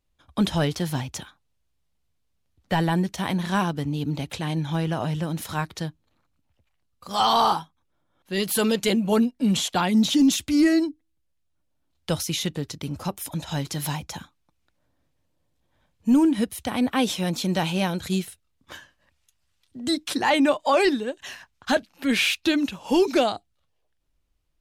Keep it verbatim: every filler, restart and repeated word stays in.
und heulte weiter. Da landete ein Rabe neben der kleinen Heuleeule und fragte: »Gra, willst du mit den bunten Steinchen spielen?« Doch sie schüttelte den Kopf und heulte weiter. Nun hüpfte ein Eichhörnchen daher und rief: »Die kleine Eule hat bestimmt Hunger.«